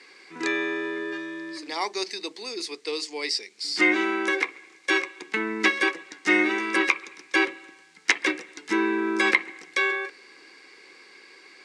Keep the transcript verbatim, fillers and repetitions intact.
So now I'll go through the blues with those voicings.